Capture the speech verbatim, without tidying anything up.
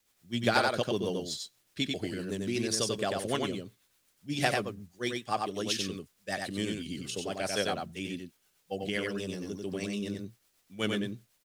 we got a couple of those people here, and then being in Southern California, we have a great population of that community here. So like I said, I've dated Bulgarian and Lithuanian women,